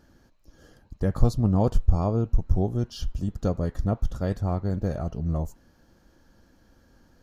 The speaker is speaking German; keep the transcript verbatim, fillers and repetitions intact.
Der Kosmonaut Pawel Popowitsch blieb dabei knapp drei Tage in der Erdumlaufbahn.